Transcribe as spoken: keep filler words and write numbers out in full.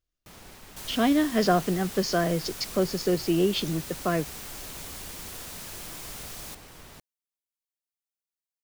China has often emphasized its close association with the Five